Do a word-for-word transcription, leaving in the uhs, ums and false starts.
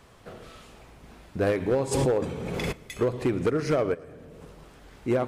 da je Gospod protiv države, iako